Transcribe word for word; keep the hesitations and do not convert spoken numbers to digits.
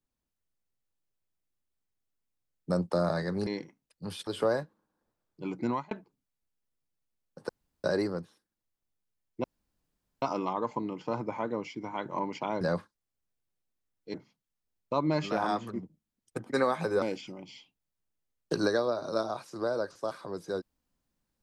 ده انت جميل. ايه؟ مش شوية. الاتنين واحد. تقريبا. لا، اللي اعرفه ان الفهد حاجه والشيتا حاجه، اه مش عارف. لا. ايه؟ طب ماشي لا يا يا عم عم، شيل. اتنين واحد يعني. ماشي ماشي. الإجابة لا أحسبها لك صح، بس يعني